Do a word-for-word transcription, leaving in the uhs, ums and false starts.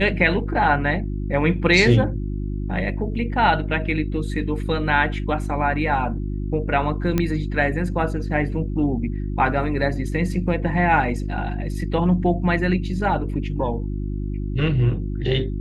quer lucrar, né? É uma empresa, Sim. aí é complicado para aquele torcedor fanático assalariado. Comprar uma camisa de trezentos, quatrocentos reais de um clube, pagar um ingresso de cento e cinquenta reais, ah, se torna um pouco mais elitizado o futebol. Uhum. E